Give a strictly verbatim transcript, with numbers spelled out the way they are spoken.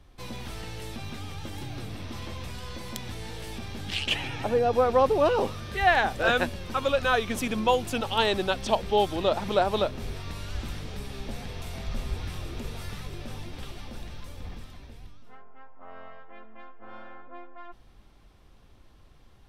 I think that worked rather well. Yeah. Um, have a look now. You can see the molten iron in that top bauble. Look, have a look, have a look.